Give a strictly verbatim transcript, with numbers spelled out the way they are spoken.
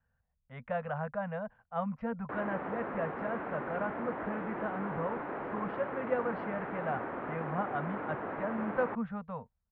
एका ग्राहकानं आमच्या दुकानातल्या त्याच्या सकारात्मक खरेदीचा अनुभव सोशल मीडियावर शेअर केला तेव्हा आम्ही अत्यंत खुश होतो.